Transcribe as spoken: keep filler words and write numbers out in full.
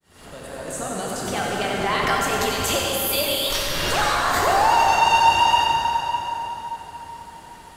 But it's not enough to... Can't we get him back? I'll take you to Titty City.